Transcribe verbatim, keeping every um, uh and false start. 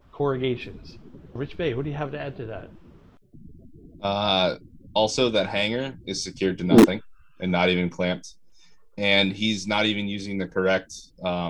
corrugations. Rich Bay, what do you have to add to that? Uh, also, that hanger is secured to nothing and not even clamped. And he's not even using the correct um,